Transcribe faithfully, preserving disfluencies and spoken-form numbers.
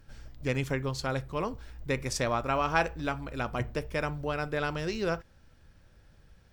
Jennifer González Colón, de que se va a trabajar las, las partes que eran buenas de la medida.